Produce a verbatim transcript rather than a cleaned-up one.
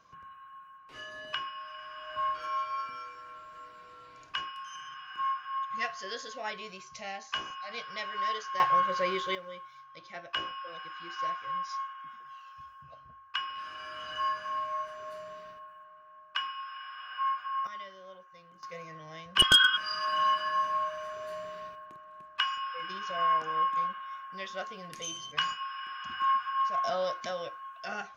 Yep, so this is why I do these tests. I didn't never notice that one because I usually only like have it on for like a few seconds. I know the little thing's getting annoying. Okay, these are all working. And there's nothing in the basement. So, oh, oh, uh.